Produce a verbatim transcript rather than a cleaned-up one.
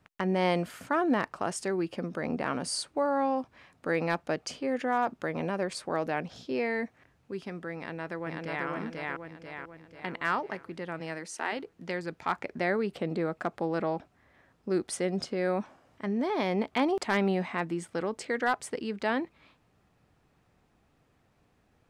And then from that cluster, we can bring down a swirl, bring up a teardrop, bring another swirl down here. We can bring another one another down, one down, one down, one down, and out like we did on the other side. There's a pocket there we can do a couple little loops into. And then anytime you have these little teardrops that you've done,